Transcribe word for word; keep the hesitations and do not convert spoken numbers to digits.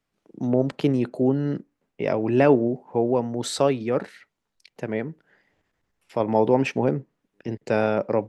ممكن يكون، او لو هو مسير، تمام، فالموضوع مش مهم. انت